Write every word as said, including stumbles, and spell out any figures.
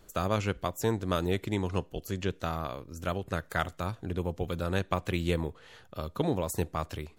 stáva, že pacient má niekedy možno pocit, že tá zdravotná karta, ľudovo povedané, patrí jemu. Komu vlastne patrí?